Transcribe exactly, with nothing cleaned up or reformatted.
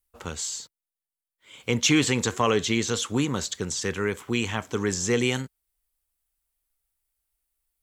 purpose. In choosing to follow Jesus, we must consider if we have the resilience